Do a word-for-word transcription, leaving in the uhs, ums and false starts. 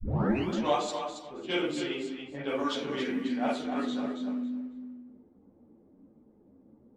trust, legitimacy, and diverse communities. That's what I'm saying.